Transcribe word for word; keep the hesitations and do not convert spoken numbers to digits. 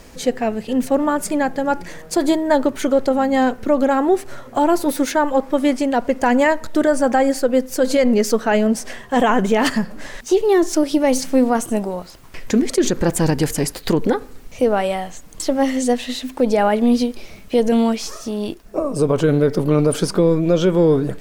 ciekawych informacji na temat codziennego przygotowania programów oraz usłyszałam odpowiedzi na pytania, które zadaję sobie codziennie słuchając radia. Dziwnie odsłuchiwać swój własny głos. Czy myślisz, że praca radiowca jest trudna? Chyba jest. Trzeba zawsze szybko działać, mieć wiadomości. No, zobaczyłem, jak to wygląda wszystko na żywo, jak